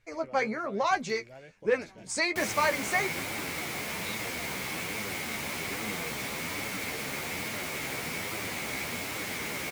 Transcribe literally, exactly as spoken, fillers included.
Hey, look, by your logic, then Satan is fighting Satan.